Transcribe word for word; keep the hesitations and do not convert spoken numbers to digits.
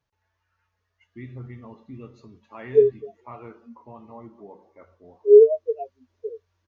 Später ging aus dieser zum Teil die Pfarre Korneuburg hervor.